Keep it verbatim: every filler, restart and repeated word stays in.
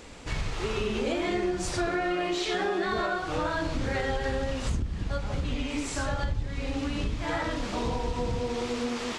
The inspiration of hundreds, a piece of a dream we can hold.